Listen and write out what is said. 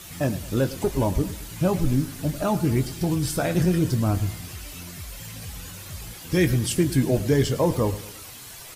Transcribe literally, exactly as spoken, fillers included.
En L E D-koplampen helpen u om elke rit tot een veilige rit te maken. Tevens vindt u op deze auto